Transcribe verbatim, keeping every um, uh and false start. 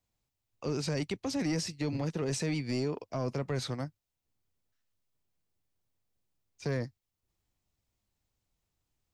O sea, ¿y qué pasaría si yo muestro ese video a otra persona? Sí.